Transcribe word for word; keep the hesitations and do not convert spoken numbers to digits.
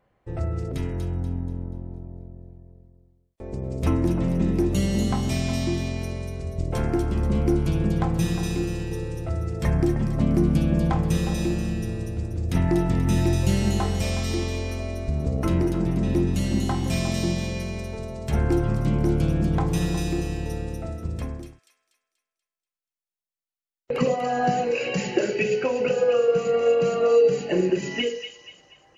And the